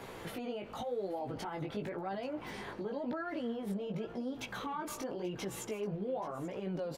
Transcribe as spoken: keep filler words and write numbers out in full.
feeding it coal all the time to keep it running. Little birdies need to eat constantly to stay warm in those